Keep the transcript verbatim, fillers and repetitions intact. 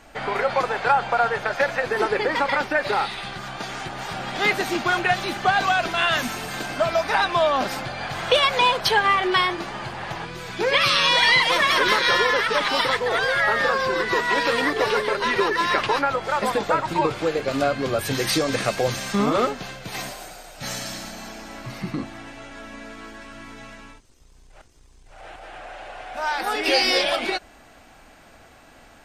Corrió por detrás para deshacerse de la defensa francesa. ¡Ese sí fue un gran disparo, Armand! ¡Lo logramos! ¡Bien hecho, Armand! El marcador es tres contra dos. Han transcurrido siete minutos del partido y Japón ha logrado este partido gol. Puede ganarlo la selección de Japón. ¿Ah? Muy bien.